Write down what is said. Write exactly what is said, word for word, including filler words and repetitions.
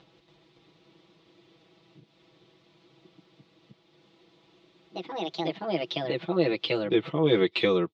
They probably have a killer. They probably have a killer. They probably have a killer. They probably have a killer.